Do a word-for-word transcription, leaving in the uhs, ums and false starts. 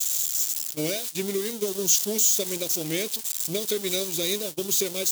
não é? Diminuímos alguns custos também da Fomento, não terminamos ainda, vamos ser mais